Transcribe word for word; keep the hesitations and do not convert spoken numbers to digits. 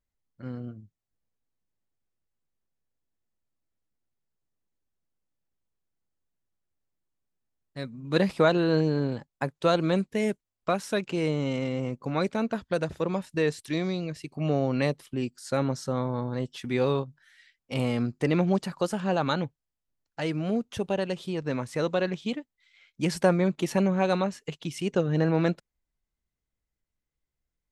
Mm, eh, pero es que igual actualmente pasa que como hay tantas plataformas de streaming, así como Netflix, Amazon, H B O, em, tenemos muchas cosas a la mano. Hay mucho para elegir, demasiado para elegir, y eso también quizás nos haga más exquisitos en el momento.